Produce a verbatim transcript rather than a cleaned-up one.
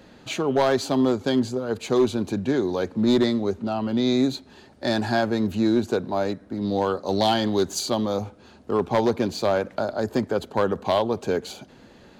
Not sure why some of the things that I've chosen to do, like meeting with nominees and having views that might be more aligned with some of the Republican side, I, I think that's part of politics.